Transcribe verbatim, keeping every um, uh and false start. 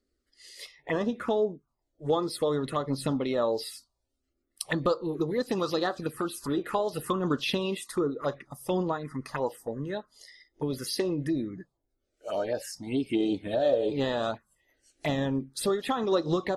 And then he called once while we were talking to somebody else. And but the weird thing was, like, after the first three calls, the phone number changed to a, a, a phone line from California, but it was the same dude. Oh, yeah, sneaky. Hey. Yeah. And so we were trying to, like, look up